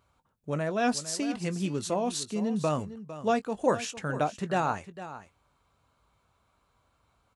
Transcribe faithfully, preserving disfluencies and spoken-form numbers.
When I last seed him, he was all skin and bone, like a horse turned out to die.